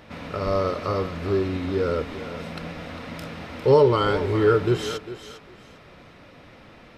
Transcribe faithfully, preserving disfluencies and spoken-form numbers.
uh, of the uh, oil line here. This